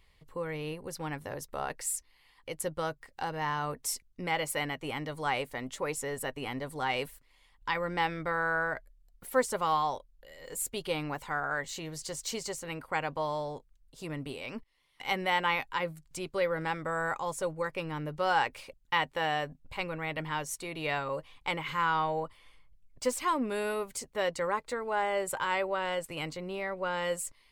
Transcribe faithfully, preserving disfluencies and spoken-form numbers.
Puri was one of those books. It's a book about medicine at the end of life and choices at the end of life. I remember, first of all, speaking with her. She was just, she's just an incredible human being. And then I, I deeply remember also working on the book at the Penguin Random House studio and how, just how moved the director was, I was, the engineer was.